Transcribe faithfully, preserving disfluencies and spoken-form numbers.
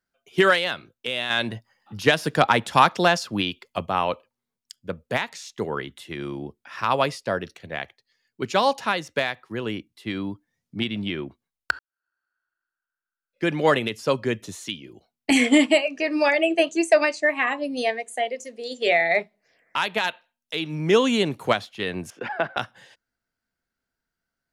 here I am. And Jessica, I talked last week about the backstory to how I started Connect, which all ties back really to meeting you. Good morning. It's so good to see you. Good morning. Thank you so much for having me. I'm excited to be here. I got a million questions.